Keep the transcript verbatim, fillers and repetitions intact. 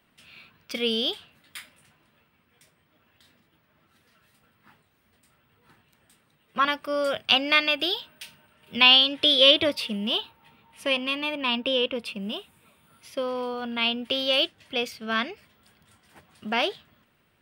three, మనకు n అనేది ninety eight వచ్చింది. సో n అనేది నైంటీ ఎయిట్ వచ్చింది. So ninety eight plus one by